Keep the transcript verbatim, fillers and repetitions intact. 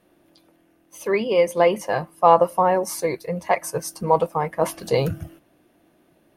Three years later, father files suit in Texas to modify custody.